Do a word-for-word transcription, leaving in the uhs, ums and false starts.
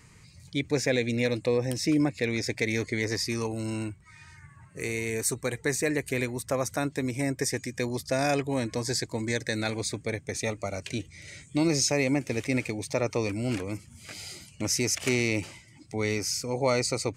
y pues se le vinieron todos encima, que él hubiese querido que hubiese sido un eh, súper especial, ya que le gusta bastante, mi gente. Si a ti te gusta algo, entonces se convierte en algo súper especial para ti. No necesariamente le tiene que gustar a todo el mundo, ¿eh? Así es que, pues, ojo a esas opciones.